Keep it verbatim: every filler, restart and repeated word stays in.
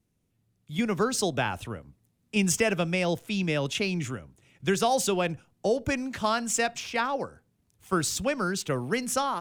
universal bathroom instead of a male-female change room. There's also an open concept shower for swimmers to rinse off